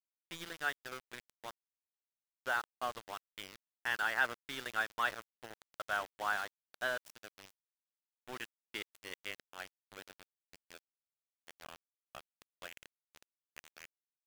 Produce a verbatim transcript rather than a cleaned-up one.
feeling I know which one that other one is, and I have a feeling I might have thought about why I personally wouldn't fit it in my rhythm.